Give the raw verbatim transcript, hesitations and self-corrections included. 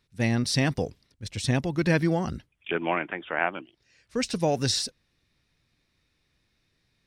Van Sample. Mister Sample, good to have you on. Good morning. Thanks for having me. First of all, this